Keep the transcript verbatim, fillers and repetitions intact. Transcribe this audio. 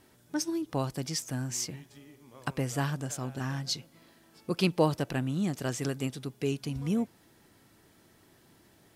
Mas não importa a distância, apesar da saudade. O que importa para mim é trazê-la dentro do peito em meu